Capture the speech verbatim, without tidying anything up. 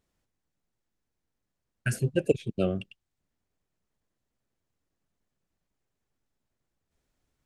Kasete taşında mı?